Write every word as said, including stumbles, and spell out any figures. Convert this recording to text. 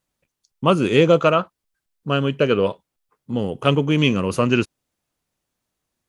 まず映画から、前も言ったけど、もう韓国移民がロサンゼルス